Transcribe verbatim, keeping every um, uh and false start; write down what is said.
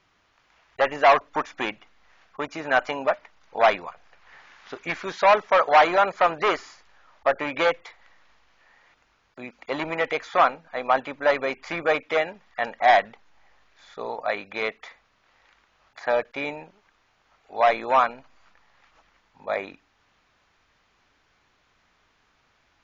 that is output speed, which is nothing but y one. So, if you solve for y one from this, what we get? We eliminate x one, I multiply by three by ten and add. So, I get thirteen y one by